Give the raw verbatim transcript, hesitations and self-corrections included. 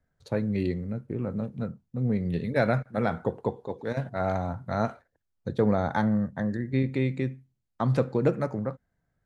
Xoay nghiền nó kiểu là nó nó, nó nghiền nhuyễn ra đó, nó làm cục cục cục á, à đó. Nói chung là ăn ăn cái cái cái cái ẩm thực của Đức nó cũng rất